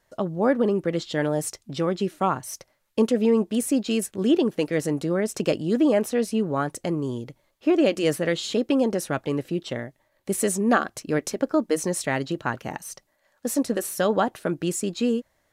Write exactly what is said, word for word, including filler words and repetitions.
award-winning British journalist Georgie Frost, interviewing B C G's leading thinkers and doers to get you the answers you want and need. Hear the ideas that are shaping and disrupting the future. This is not your typical business strategy podcast. Listen to the So What from B C G